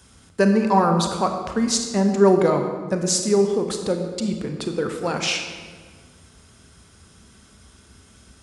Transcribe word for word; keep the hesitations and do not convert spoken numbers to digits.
Then the arms caught Priest and Drilgo, and the steel hooks dug deep into their flesh.